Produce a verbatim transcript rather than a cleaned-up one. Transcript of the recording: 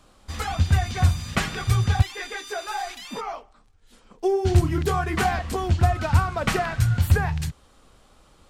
Ooh, you dirty rat bootlegger, I'm a jack snap.